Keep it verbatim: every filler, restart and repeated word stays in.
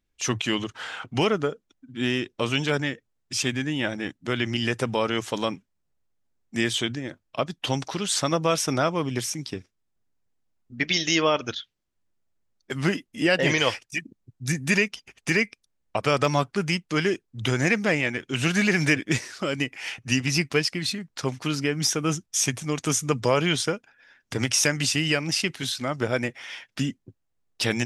Çok iyi olur. Bu arada e, az önce hani şey dedin ya, hani böyle millete bağırıyor falan diye söyledin ya. Abi Tom Cruise sana bağırsa ne yapabilirsin ki? Bir bildiği vardır. E, Bu, yani Emin ol. di- di- direkt direkt abi adam haklı deyip böyle dönerim ben yani. Özür dilerim derim. Hani diyebilecek başka bir şey yok. Tom Cruise gelmiş sana setin ortasında bağırıyorsa demek ki sen bir şeyi yanlış yapıyorsun abi. Hani bir kendine